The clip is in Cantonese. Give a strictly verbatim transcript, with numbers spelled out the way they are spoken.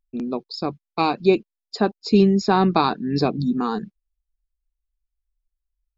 六十八億七千三百五十二萬